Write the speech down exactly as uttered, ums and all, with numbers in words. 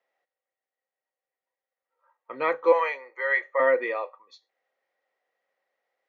I'm not going very far, the alchemist.